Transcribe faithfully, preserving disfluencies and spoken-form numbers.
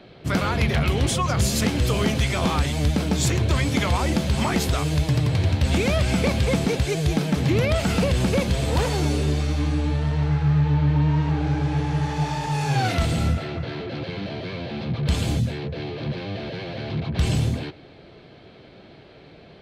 Ferrari de Alonso da centoventi cavalli. centoventi cavalli? Mai sta.